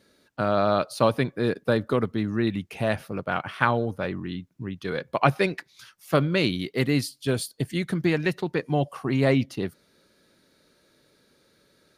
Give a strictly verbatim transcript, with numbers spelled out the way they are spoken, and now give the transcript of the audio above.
Uh, so I think that they've got to be really careful about how they re redo it. But I think for me, it is just, if you can be a little bit more creative